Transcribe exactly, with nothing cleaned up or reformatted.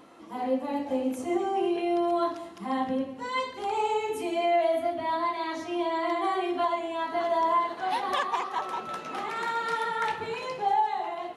Happy birthday to you. Happy birthday, dear Isabella and Ashley and everybody out there that I forgot.